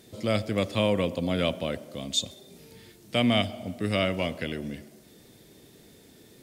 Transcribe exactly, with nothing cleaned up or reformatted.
lähtivät haudalta majapaikkaansa. Tämä on pyhä evankeliumi.